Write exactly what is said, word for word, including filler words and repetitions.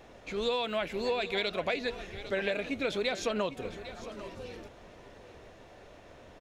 Ayudó, no ayudó, hay que ver otros países, pero los registros de seguridad son otros.